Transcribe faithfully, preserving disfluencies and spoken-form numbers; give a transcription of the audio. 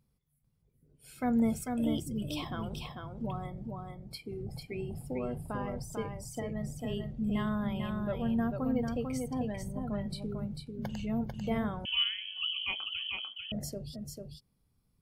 From this from eight, this we eight, count we count one, one, two, three, four, five, six, seven, eight, nine. nine. But we're not but going we're to not take going seven. To take seven. We're going to, we're going to jump down. And so and so.